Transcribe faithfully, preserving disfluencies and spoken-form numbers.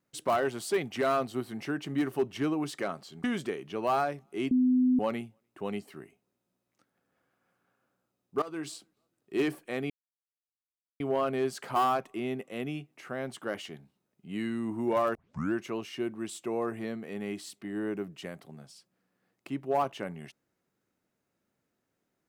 Spires of Saint John's Lutheran Church in beautiful Gila, Wisconsin, Tuesday, July eighth, twenty twenty-three. Brothers, if anyone is caught in any transgression, you who are spiritual should restore him in a spirit of gentleness. Keep watch on yourself.